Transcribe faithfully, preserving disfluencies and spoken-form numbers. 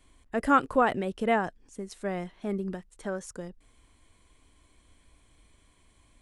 "I can't quite make it out," says Frere, handing back the telescope.